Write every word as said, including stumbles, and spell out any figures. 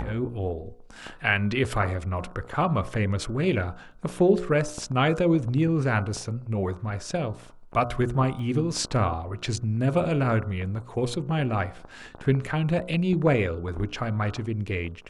know all. And if I have not become a famous whaler, the fault rests neither with Niels Anderson nor with myself, but with my evil star, which has never allowed me in the course of my life to encounter any whale with which I might have engaged